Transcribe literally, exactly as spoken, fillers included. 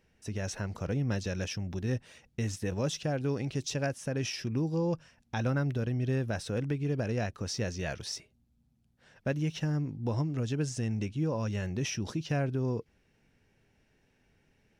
که از همکارای مجلهشون بوده ازدواج کرده و اینکه چقدر سرش شلوغه و الانم داره میره وسایل بگیره برای عکاسی از یه عروسی. بعد یکم با هم راجع به زندگی و آینده شوخی کرد و